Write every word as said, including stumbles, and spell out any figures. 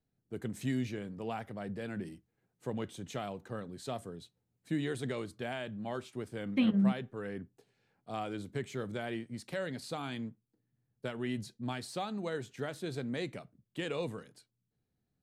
the confusion, the lack of identity from which the child currently suffers. A few years ago, his dad marched with him in a pride parade. Uh, there's a picture of that. He, he's carrying a sign that reads, "My son wears dresses and makeup. Get over it."